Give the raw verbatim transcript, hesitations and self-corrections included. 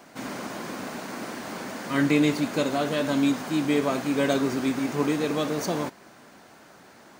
Aunty ने चीक कर था, शायद हमीद की बेबाकी गड़ा गुजरी थी। थोड़ी देर बाद वो सब